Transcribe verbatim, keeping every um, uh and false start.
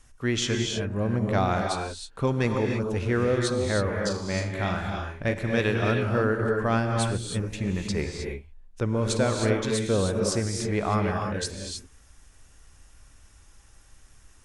Grecian and Roman gods, commingled with the heroes and heroines of mankind, and committed unheard of crimes with impunity. The most outrageous villain seeming to be honored as